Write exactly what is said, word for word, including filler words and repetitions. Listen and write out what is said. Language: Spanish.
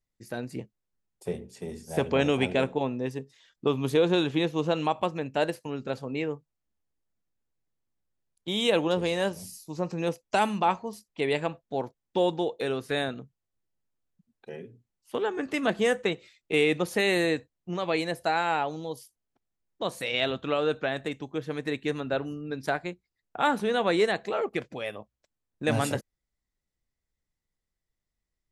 distancia. Sí, sí, Se pueden algunos ubicar salen. con ese. Los museos de delfines usan mapas mentales con ultrasonido. Y algunas Sí, sí, sí. ballenas usan sonidos tan bajos que viajan por todo el océano. Ok. Solamente imagínate, eh, no sé, una ballena está a unos, no sé, al otro lado del planeta y tú curiosamente le quieres mandar un mensaje. Ah, soy una ballena, claro que puedo. Le Ah, sí. mandas